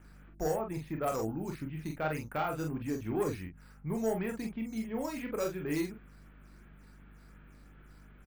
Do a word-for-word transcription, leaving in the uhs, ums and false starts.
podem se dar ao luxo de ficar em casa no dia de hoje, no momento em que milhões de brasileiros